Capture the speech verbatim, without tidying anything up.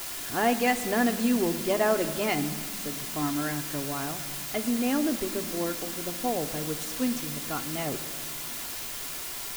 "I guess none of you will get out again," said the farmer after a while, as he nailed a bigger board over the hole by which Squinty had gotten out.